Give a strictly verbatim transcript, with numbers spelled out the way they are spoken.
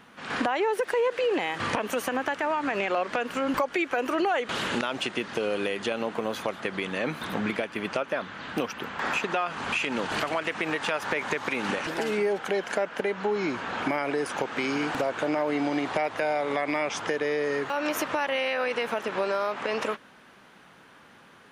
Da, eu zic că e bine. Pentru sănătatea oamenilor, pentru copii, pentru noi. N-am citit legea, nu o cunosc foarte bine. Obligativitatea? Nu știu. Și da, și nu. Acum depinde ce aspecte prinde. Eu cred că ar trebui, mai ales copiii, dacă n-au imunitatea la naștere. Mi se pare o idee foarte bună pentru